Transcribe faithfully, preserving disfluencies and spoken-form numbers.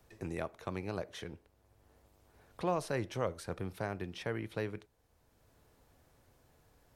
in the upcoming election. Class A drugs have been found in cherry-flavoured